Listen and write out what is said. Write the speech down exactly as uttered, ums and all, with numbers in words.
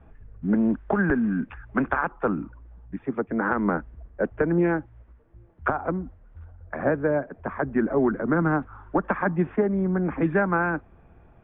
من كل ال... من تعطل بصفة عامة التنمية قائم. هذا التحدي الأول أمامها، والتحدي الثاني من حزامها